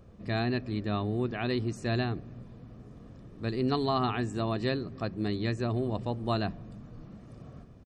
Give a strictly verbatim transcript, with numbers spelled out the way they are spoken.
كانت لداود عليه السلام، بل إن الله عز وجل قد ميزه وفضله